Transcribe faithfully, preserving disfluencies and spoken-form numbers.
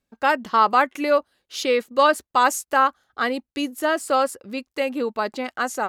म्हाका धा बाटल्यो शेफबॉस पास्ता आनी पिझ्झा सॉस विकतें घेवपाचें आसा